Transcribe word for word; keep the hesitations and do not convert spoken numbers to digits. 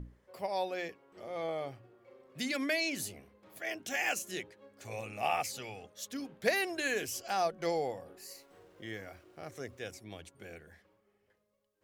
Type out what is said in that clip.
Call it, uh, the amazing, fantastic, colossal, stupendous outdoors. Yeah, I think that's much better.